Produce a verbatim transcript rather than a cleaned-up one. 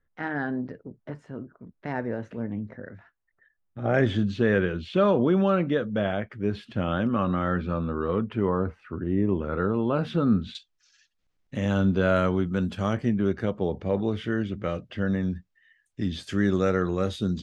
and it's a fabulous learning curve. I should say it is. So we want to get back this time on Ours on the Road to our three-letter lessons. And uh, we've been talking to a couple of publishers about turning these three-letter lessons